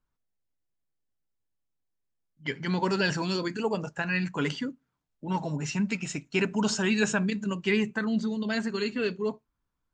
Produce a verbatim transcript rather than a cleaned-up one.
Yo, yo me acuerdo del segundo capítulo cuando están en el colegio, uno como que siente que se quiere puro salir de ese ambiente, no quiere estar un segundo más en ese colegio de puro